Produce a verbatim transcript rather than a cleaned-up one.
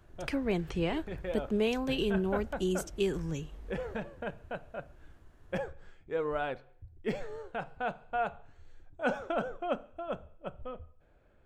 Carinthia, yeah. But mainly in northeast Italy. Yeah, right.